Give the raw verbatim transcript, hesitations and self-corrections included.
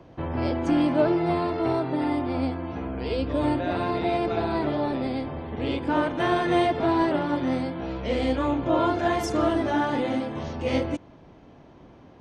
E ti vogliamo bene, ricorda le parole, ricorda le parole, e non potrai scordare che ti